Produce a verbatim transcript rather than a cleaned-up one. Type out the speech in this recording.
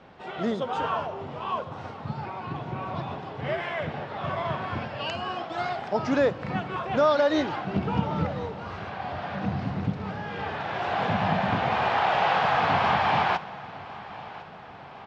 Lee. Enculé. Non, la ligne.